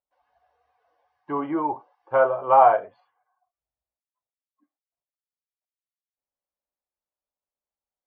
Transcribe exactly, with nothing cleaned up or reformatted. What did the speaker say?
Do you tell lies?